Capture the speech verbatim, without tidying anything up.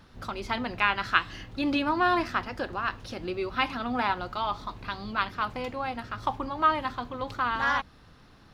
ของดิฉันเหมือนกันนะคะยินดีมากๆเลยค่ะถ้าเกิดว่าเขียนรีวิวให้ทั้งโรงแรมแล้วก็ของทั้งร้านคาเฟ่ด้วยนะคะขอบคุณมากๆเลยนะคะคุณลูกค้า